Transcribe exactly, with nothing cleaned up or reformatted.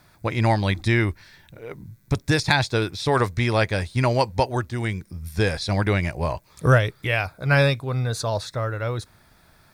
what you normally do. But this has to sort of be like a, you know what, but we're doing this and we're doing it well. Right. Yeah. And I think when this all started, I was